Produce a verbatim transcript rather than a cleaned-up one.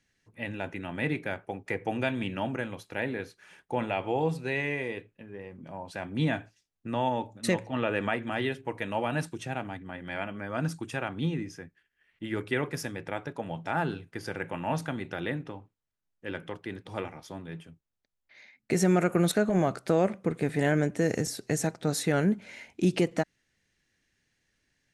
en Latinoamérica, pon- que pongan mi nombre en los trailers, con la voz de, de, o sea, mía, no, Sí, no con la de Mike Myers, porque no van a escuchar a Mike Myers, me van, me van a escuchar a mí, dice. Y yo quiero que se me trate como tal, que se reconozca mi talento. El actor tiene toda la razón, de hecho. que se me reconozca como actor, porque finalmente es, es actuación, y que